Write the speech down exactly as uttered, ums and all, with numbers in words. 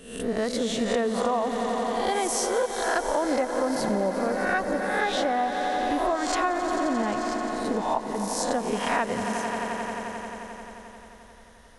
until she dozed off. Then I slipped up on deck once more for a breath of fresh air before retiring for the night to the hot and stuffy cabins.